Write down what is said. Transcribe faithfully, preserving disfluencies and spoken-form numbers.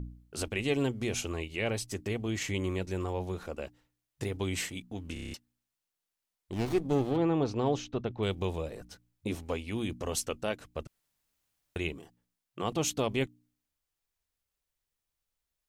Запредельно бешеной ярости, требующей немедленного выхода, требующей убить. Ягид был воином и знал, что такое бывает. И в бою, и просто так, под время. Ну а то, что объект